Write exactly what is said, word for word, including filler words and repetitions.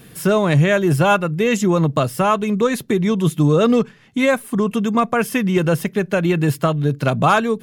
A ação é realizada desde o ano passado em dois períodos do ano e é fruto de uma parceria da Secretaria de Estado de Trabalho